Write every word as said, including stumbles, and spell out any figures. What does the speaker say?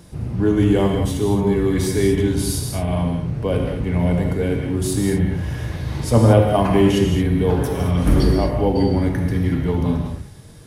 Really young, still in the early stages, um, but you know, I think that we're seeing some of that foundation being built uh, for what we want to continue to build on.